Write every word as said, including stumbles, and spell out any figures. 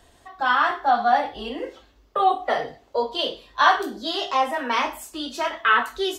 Car cover in total. Okay, अब ये as a maths teacher आपकी